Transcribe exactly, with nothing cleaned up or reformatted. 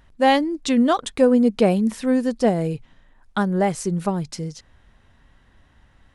Then do not go in again through the day, unless invited.